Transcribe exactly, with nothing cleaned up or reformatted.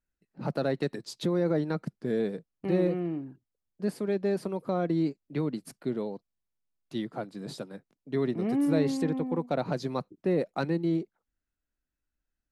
働いてて、父親がいなくて、うで、んうん。で、それでその代わり料理作ろうっていう感じでしたね。料理うーの手伝いしてるところん。から始まって、姉に